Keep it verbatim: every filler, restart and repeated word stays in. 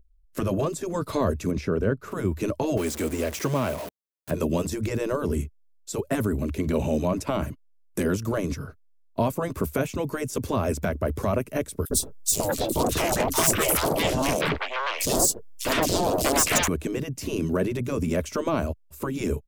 For the ones who work hard to ensure their crew can always go the extra mile, and the ones who get in early so everyone can go home on time, there's Grainger, offering professional-grade supplies backed by product experts to a committed team ready to go the extra mile for you.